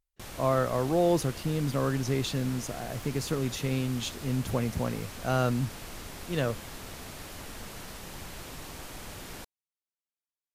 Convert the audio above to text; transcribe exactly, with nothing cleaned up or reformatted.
our, our roles, our teams, and our organizations, I think has certainly changed in twenty twenty. Um, you know,